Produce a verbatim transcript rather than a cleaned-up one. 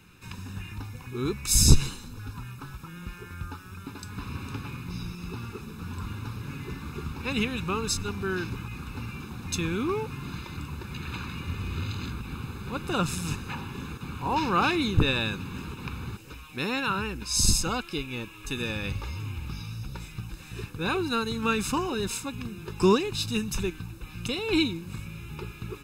Oops. And here's bonus number two. What the f... Alrighty then. Man, I am sucking it today. That was not even my fault. It fucking glitched into the cave.